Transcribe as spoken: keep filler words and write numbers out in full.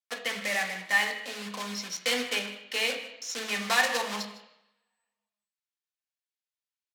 temperamental e inconsistente que, sin embargo, mostró